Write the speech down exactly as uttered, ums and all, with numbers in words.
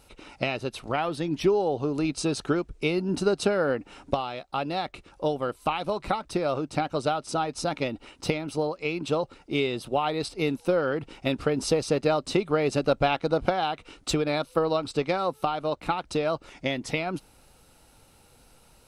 as it's Rousing Jewel who leads this group into the turn by Anek over five-oh Cocktail, who tackles outside second. Tam's Little Angel is widest in third, and Princesa del Tigre is at the back of the pack. Two and a half furlongs to go. five-oh Cocktail and Tam's